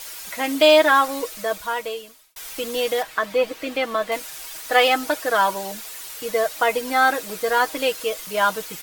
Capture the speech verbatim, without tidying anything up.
ഖണ്ഡേറാവു ദഭാഡെയും പിന്നീട് അദ്ദേഹത്തിന്റെ മകൻ ത്രയംബക് റാവുവും ഇത് പടിഞ്ഞാറ് ഗുജറാത്തിലേക്ക് വ്യാപിപ്പിച്ചു.